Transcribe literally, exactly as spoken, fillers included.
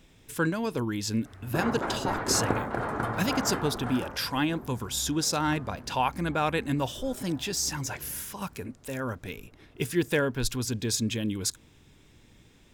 For no other reason than the talk singing. I think it's supposed to be a triumph over suicide by talking about it, and the whole thing just sounds like fucking therapy. If your therapist was a disingenuous